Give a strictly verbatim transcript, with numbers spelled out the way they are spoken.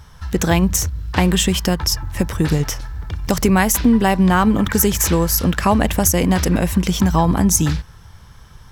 bedrängt, eingeschüchtert, verprügelt. Doch die meisten bleiben namen- und gesichtslos und kaum etwas erinnert im öffentlichen Raum an sie.